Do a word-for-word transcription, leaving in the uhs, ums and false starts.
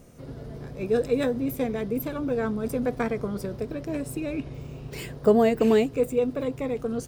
Ellos, ellos dicen, dice el hombre que la mujer siempre está reconocida. ¿Usted cree que sí hay? ¿Cómo es? ¿Cómo es? Que siempre hay que reconocer